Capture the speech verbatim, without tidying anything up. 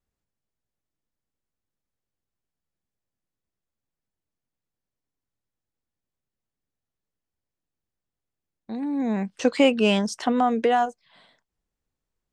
Hmm, çok ilginç. Tamam, biraz